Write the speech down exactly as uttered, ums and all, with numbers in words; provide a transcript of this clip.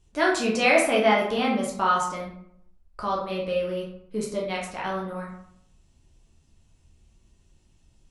"Don't you dare say that again, Miss Boston," called Maid Bailey, who stood next to Eleanor.